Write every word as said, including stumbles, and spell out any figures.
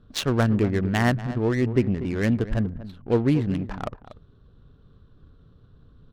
surrender your manhood or your dignity or independence or reasoning powers.